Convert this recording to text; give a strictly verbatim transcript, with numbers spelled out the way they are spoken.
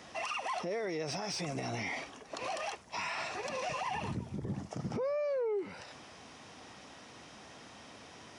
There he is. I see him down there.